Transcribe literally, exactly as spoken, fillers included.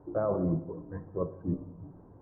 filing for bankruptcy